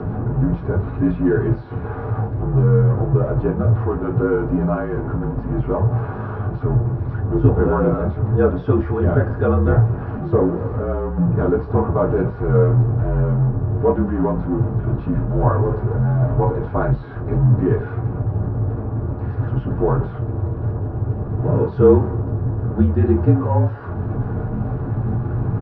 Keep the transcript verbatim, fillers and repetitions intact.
new step this year is on the on the agenda for the, the D and I community as well. So, so uh, yeah, the social impact yeah. calendar. So um, yeah, let's talk about that. Um, um, what do we want to, to achieve more? What uh, what advice can you give to support? Well, so we did a kickoff